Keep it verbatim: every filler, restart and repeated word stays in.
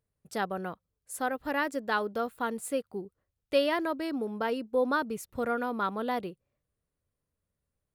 ପଞ୍ଚାବନ ସରଫରାଜ ଦାଉଦ ଫାନ୍‌ସେକୁ ତେୟାନବେ ମୁମ୍ବାଇ ବୋମା ବିସ୍ଫୋରଣ ମାମଲାରେ